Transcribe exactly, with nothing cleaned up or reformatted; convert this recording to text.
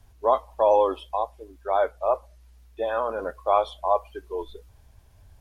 Rock crawlers often drive up, down and across obstacles